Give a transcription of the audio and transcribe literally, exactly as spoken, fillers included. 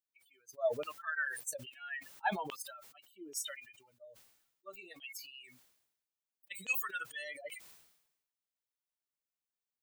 Q as well. Wendell Carter at seventy-nine. I'm almost up. My Q is starting to dwindle. Looking at my team, I can go for another big. I can.